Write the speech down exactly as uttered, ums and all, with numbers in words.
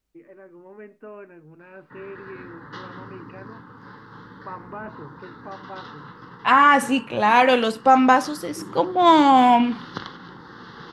En algún momento, en alguna serie, un programa mexicano, pambazo, ¿qué es pambazo? Ah, sí, claro, los pambazos es como,